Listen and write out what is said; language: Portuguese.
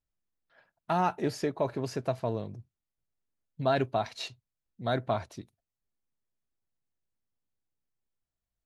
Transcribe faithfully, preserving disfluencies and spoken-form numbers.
Ah, eu sei qual que você tá falando. Mario Party. Mario Party.